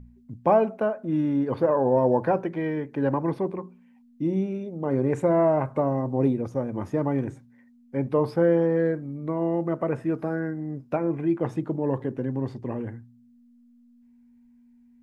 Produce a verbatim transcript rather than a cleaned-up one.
palta y, o sea, o aguacate que, que llamamos nosotros, y mayonesa hasta morir, o sea, demasiada mayonesa. Entonces, no me ha parecido tan, tan rico así como los que tenemos nosotros allá.